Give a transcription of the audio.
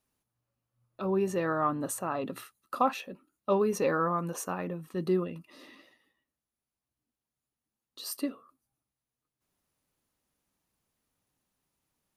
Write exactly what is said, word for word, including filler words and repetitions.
Always err on the side of caution. Always err on the side of the doing. Just do.